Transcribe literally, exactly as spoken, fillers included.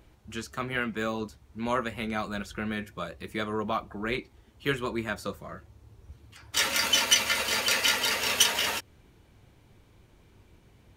just come here and build. More of a hangout than a scrimmage, but if you have a robot, great. Here's what we have so far.